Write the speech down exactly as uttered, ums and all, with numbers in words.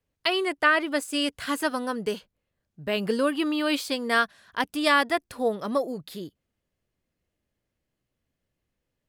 ꯑꯩꯅ ꯇꯥꯔꯤꯕꯁꯤ ꯊꯥꯖꯕ ꯉꯝꯗꯦ! ꯕꯦꯡꯒꯂꯣꯔꯒꯤ ꯃꯤꯑꯣꯏꯁꯤꯡꯅ ꯑꯇꯤꯌꯥꯗ ꯊꯣꯡ ꯑꯃ ꯎꯈꯤ!